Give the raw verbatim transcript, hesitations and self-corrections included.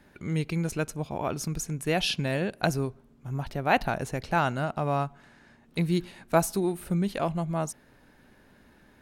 Mir ging das letzte Woche auch alles so ein bisschen sehr schnell. Also man macht ja weiter, ist ja klar, ne? Aber irgendwie warst du für mich auch nochmal